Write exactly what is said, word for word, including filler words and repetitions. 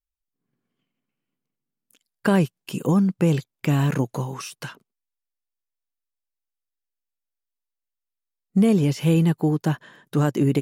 Kaikki on pelkkää rukousta. neljäs heinäkuuta tuhatyhdeksänsataayhdeksänkymmentäkolme